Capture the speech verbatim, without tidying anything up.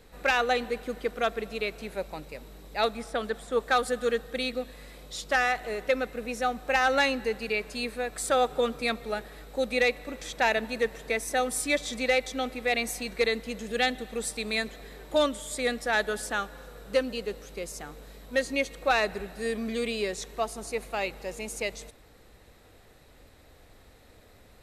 Para além daquilo que a própria diretiva contempla. A audição da pessoa causadora de perigo está, tem uma previsão para além da diretiva que só a contempla com o direito de protestar a medida de proteção se estes direitos não tiverem sido garantidos durante o procedimento conducente à adoção da medida de proteção. Mas neste quadro de melhorias que possam ser feitas em sedes